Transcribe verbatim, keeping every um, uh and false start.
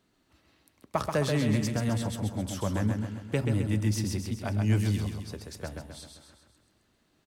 Partager une expérience en se moquant de soi-même permet d'aider ses équipes à mieux vivre cette expérience.